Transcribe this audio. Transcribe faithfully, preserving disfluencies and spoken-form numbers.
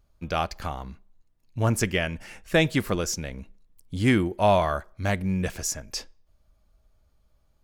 dot com. Once again, thank you for listening. You are magnificent.